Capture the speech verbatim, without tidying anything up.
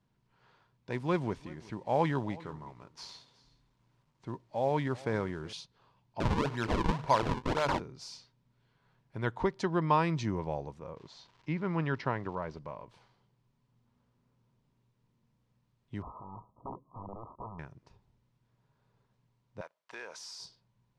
They've lived with you through all your weaker moments, through all your failures, all of your hard successes. And they're quick to remind you of all of those, even when you're trying to rise above. You have to understand that this